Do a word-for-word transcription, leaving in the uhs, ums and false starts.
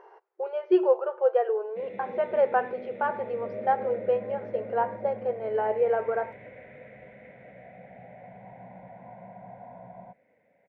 Un esiguo gruppo di alunni ha sempre partecipato e dimostrato impegno sia in classe che nella rielaborazione